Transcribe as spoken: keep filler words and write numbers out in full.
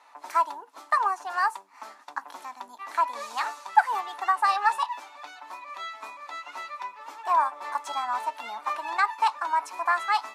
かりんと申します。お気軽にかりんやんとお呼びくださいませ。ではこちらのお席におかけになってお待ちください。